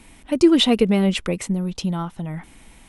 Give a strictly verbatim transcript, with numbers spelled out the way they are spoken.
I do wish I could manage breaks in the routine oftener.